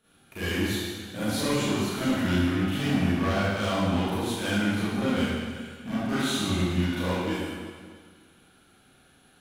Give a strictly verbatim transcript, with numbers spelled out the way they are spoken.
case, and socialist countries routinely drive down local standards of living in pursuit of utopia.